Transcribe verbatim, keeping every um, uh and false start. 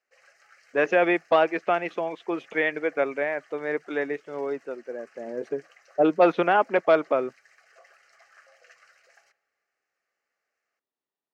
जैसे अभी पाकिस्तानी सॉन्ग्स कुछ ट्रेंड पे चल रहे हैं तो मेरे प्लेलिस्ट में वही चलते रहते हैं। जैसे पल पल सुना है आपने? पल पल